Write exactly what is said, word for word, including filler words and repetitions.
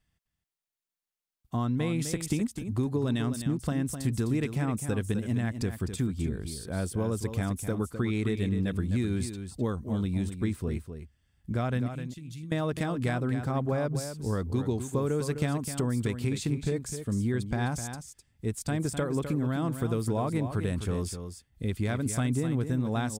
On May sixteenth, Google announced new plans to delete accounts that have been inactive for two years, as well as accounts that were created and never used, or only used briefly. Got an ancient Gmail account gathering cobwebs, or a Google Photos account storing vacation pics from years past? It's time to start looking around for those login credentials. If you haven't signed in within the last